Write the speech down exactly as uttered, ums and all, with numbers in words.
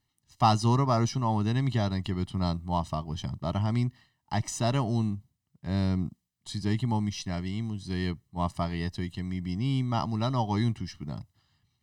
فضا رو براشون آماده نمی‌کردن که بتونن موفق باشن. برای همین اکثر اون چیزایی که ما میشنویم، اون چیزای موفقیتایی که میبینیم، معمولا آقایون توش بودن.